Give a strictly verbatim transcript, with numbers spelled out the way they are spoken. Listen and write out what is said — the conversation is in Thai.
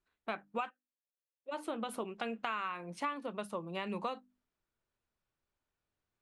แบบวัดวัดส่วนผสมต่างๆช่างส่วนผสมอย่างเงี้ยหนูก็